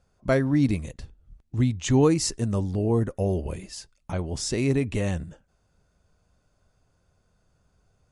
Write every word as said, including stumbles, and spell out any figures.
by reading it. Rejoice in the Lord always. I will say it again.